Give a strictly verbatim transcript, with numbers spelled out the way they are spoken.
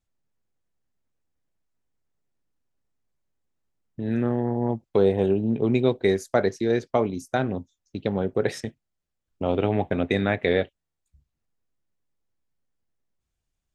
No, pues el ún- único que es parecido es Paulistano, así que me voy por ese. Los otros como que no tienen nada que ver.